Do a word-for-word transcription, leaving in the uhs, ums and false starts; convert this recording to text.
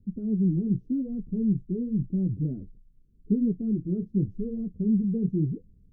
two thousand one Sherlock Holmes Stories podcast. Here you'll find a collection of Sherlock Holmes adventures